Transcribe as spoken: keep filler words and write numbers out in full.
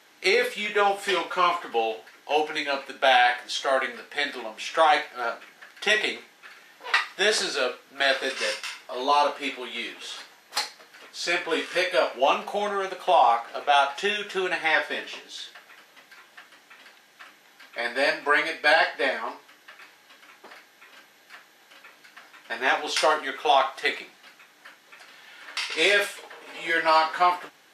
If you don't feel comfortable opening up the back and starting the pendulum strike uh, ticking, this is a method that a lot of people use. Simply pick up one corner of the clock about two, two and a half inches, and then bring it back down, and that will start your clock ticking. If you're not comfortable